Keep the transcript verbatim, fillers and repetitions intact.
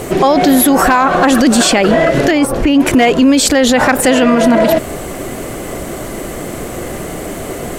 Od Zucha aż do dzisiaj. To jest piękne i myślę, że harcerzem można być